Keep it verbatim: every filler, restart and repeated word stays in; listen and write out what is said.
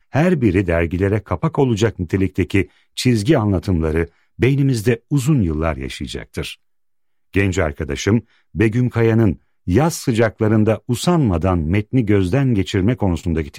Her biri dergilere kapak olacak nitelikteki çizgi anlatımları beynimizde uzun yıllar yaşayacaktır. Genç arkadaşım Begüm Kaya'nın yaz sıcaklarında usanmadan metni gözden geçirme konusundaki